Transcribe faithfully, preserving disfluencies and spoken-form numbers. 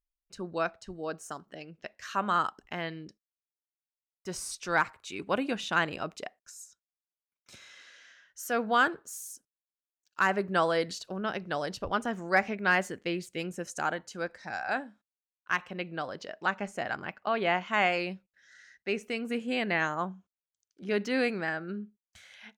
to work towards something that come up and distract you? What are your shiny objects? So once I've acknowledged, or not acknowledged, but once I've recognized that these things have started to occur, I can acknowledge it. Like I said, I'm like, oh yeah, hey, these things are here now. You're doing them.